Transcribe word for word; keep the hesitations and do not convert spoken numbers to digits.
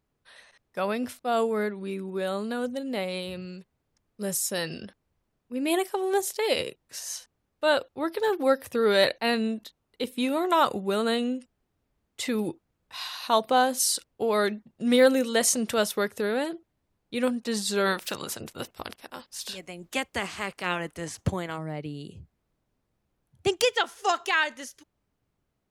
Going forward, we will know the name. Listen, we made a couple mistakes, but we're gonna work through it, and if you are not willing to help us or merely listen to us work through it, you don't deserve to listen to this podcast. Yeah, then get the heck out at this point already. Then get the fuck out at this point.